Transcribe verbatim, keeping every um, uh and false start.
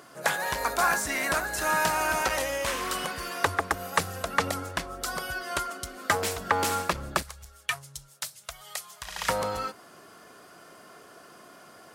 I pass it on time.